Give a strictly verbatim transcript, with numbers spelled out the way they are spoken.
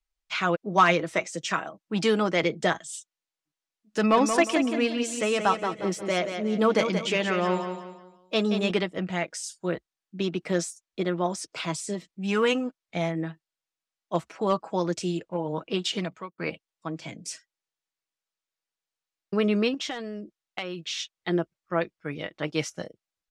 how why it affects the child. We do know that it does. The most, the most I can, I can really say about that is that we know that in general, any negative impacts would be because it involves passive viewing and of poor quality or age-inappropriate content. When you mention age-inappropriate, I guess that